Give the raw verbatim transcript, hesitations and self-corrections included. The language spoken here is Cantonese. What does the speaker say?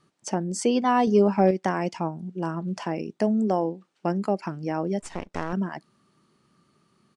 陳師奶要去大棠欖堤東路搵個朋友一齊打麻